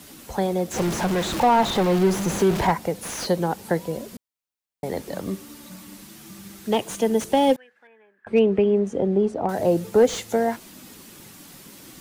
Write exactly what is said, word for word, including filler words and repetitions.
planted some summer squash, and we used the seed packets to not forget planted them. Next in this bed, we planted green beans, and these are a bush variety.